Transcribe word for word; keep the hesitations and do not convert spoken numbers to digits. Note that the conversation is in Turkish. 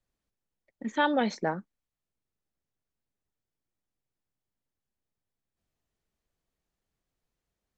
E, Sen başla.